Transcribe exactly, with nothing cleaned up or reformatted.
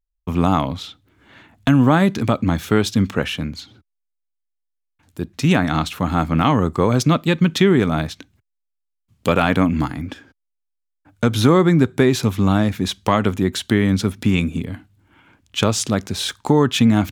of Laos and write about my first impressions. The tea I asked for half an hour ago has not yet materialized, but I don't mind. Absorbing the pace of life is part of the experience of being here, just like the scorching afternoon